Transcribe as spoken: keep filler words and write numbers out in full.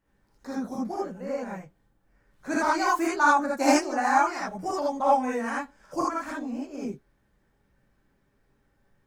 คือคุณพูดถึงได้ยังไงคือตอนนี้ออฟฟิศเรามันจะเจ๊งอยู่แล้วเนี่ยผมพูดตรงๆเลยนะคุณมาทำอย่างนี้อีก